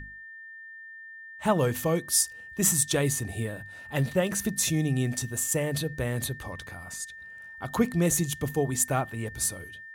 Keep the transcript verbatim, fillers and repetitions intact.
Hello folks, this is Jason here, and thanks for tuning in to the Santa Banter podcast. A quick message before we start the episode.